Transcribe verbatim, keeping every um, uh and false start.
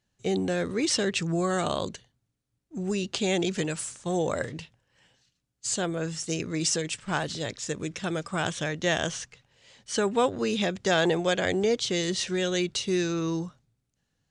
In the research world, we can't even afford some of the research projects that would come across our desk. So what we have done and what our niche is really to